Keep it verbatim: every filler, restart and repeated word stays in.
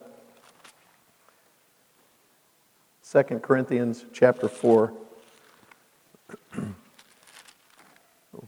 Second Corinthians chapter four.